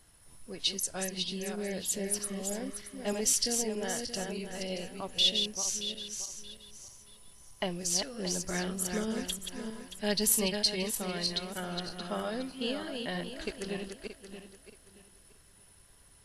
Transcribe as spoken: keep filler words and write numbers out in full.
which is over here where it says home, and we're still in that W P options, and we're still in the browse mode. I just need to find uh, home here and click the little